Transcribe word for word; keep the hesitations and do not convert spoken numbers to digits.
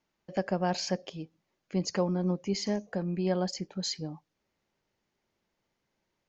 d'acabar-se aquí, fins que una notícia canvia la situació.